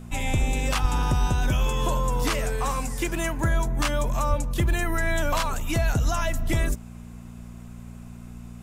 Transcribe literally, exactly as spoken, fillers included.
Yeah, I'm keeping it real, real. I'm keeping it real. Uh, yeah, life gets